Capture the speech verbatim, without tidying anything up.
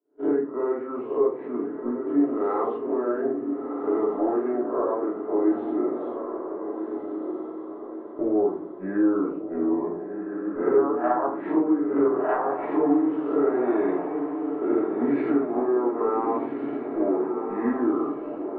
Take measures such as routine mask wearing and avoiding crowded places. For years, dude, they're actually, they're actually saying that we should wear masks for years.